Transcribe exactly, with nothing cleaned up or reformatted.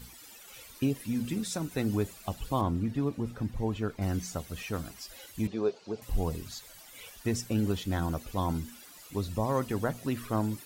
If you do something with aplomb, you do it with composure and self-assurance. You do it with poise. This English noun, aplomb, was borrowed directly from